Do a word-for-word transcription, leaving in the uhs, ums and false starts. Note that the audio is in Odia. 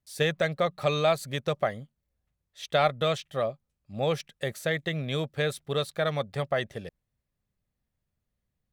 ସେ ତାଙ୍କ 'ଖଲ୍ଲାସ୍' ଗୀତ ପାଇଁ ଷ୍ଟାରଡଷ୍ଟର 'ମୋଷ୍ଟ ଏକ୍ସାଇଟିଂ ନ୍ୟୁ ଫେସ୍' ପୁରସ୍କାର ମଧ୍ୟ ପାଇଥିଲେ ।